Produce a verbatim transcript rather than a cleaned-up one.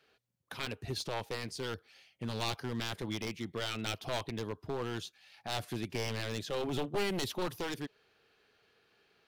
kind of pissed off answer in the locker room after. We had A J Brown not talking to reporters after the game and everything. So it was a win. They scored thirty-three.